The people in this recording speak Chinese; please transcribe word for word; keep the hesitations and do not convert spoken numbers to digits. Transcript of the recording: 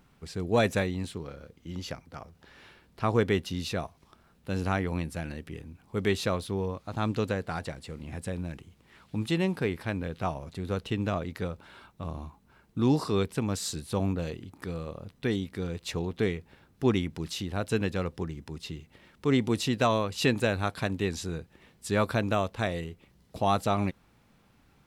不是外在因素而影响到的。他会被讥笑，但是他永远在那边，会被笑说啊，他们都在打假球，你还在那里。我们今天可以看得到，就是说听到一个呃，如何这么始终的一个对一个球队不离不弃，他真的叫做不离不弃，不离不弃到现在，他看电视只要看到太夸张了，